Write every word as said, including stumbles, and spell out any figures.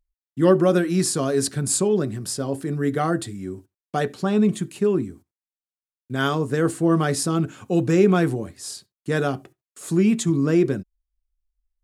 Your brother Esau is consoling himself in regard to you by planning to kill you. Now, therefore, my son, obey my voice. Get up, flee to Laban.